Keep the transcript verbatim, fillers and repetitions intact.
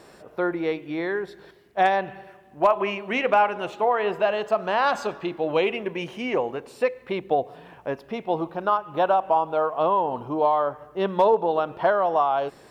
thirty-eight years. And what we read about in the story is that it's a mass of people waiting to be healed. It's sick people. It's people who cannot get up on their own, who are immobile and paralyzed.